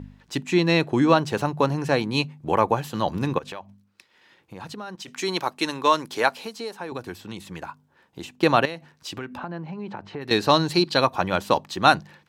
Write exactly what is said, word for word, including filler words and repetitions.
집주인의 고유한 재산권 행사이니 뭐라고 할 수는 없는 거죠. 하지만 집주인이 바뀌는 건 계약 해지의 사유가 될 수는 있습니다. 쉽게 말해 집을 파는 행위 자체에 대해선 세입자가 관여할 수 없지만